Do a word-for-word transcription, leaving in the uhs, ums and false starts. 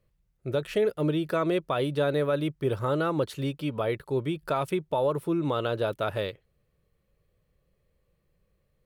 दक्षिण अमरीका में पाई जाने वाली पिर्हाना मछली की बाइट को भी काफ़ी पॉवरफ़ुल माना जाता है.